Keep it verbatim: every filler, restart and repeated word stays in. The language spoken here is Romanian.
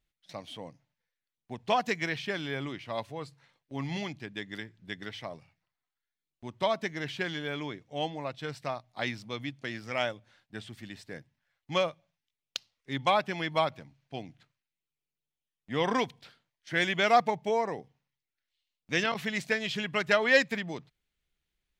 Samson. Cu toate greșelile lui, și a fost un munte de, gre- de greșeală, cu toate greșelile lui, omul acesta a izbăvit pe Israel de sub filisteni. Mă, îi batem, îi batem, punct. I-a rupt și a eliberat poporul. Veneau filistenii și le plăteau ei tribut.